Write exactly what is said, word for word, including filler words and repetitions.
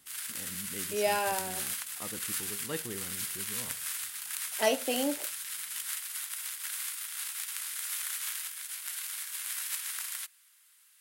and maybe yeah. something that other people would likely run into as well. I think